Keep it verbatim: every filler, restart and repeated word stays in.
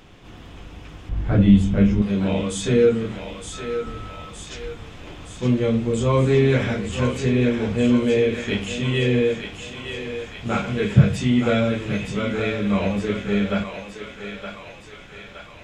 حدیث پژوه معاصر، بنیانگذار حرکت مهم فکری معرفتی و محور معارف